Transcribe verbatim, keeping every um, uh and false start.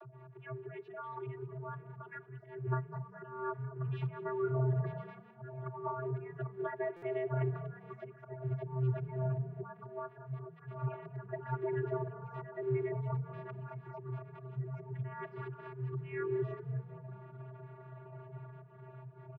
The original is one hundred percent unconfirmed. Whichever one is a planet in it by thirty-six minutes. seven minutes. That's clear.